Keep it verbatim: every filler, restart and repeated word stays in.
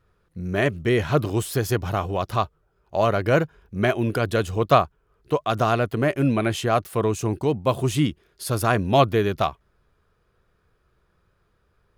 میں بے حد غصے سے بھرا ہوا تھا اور اگر میں ان کا جج ہوتا تو عدالت میں ان منشیات فروشوں کو بخوشی سزائے موت دے دیتا۔